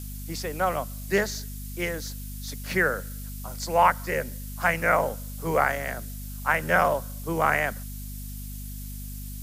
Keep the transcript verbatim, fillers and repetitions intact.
He said, no, no, this is secure. It's locked in. I know who I am. I know who I am.